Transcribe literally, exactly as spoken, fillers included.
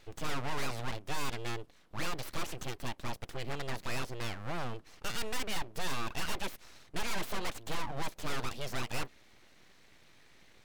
and tell Warriors what he did, and then real discussion can't take place between him and those guys in that room. And, and maybe I did. I, I just, maybe there was so much guilt with Taylor that he's like,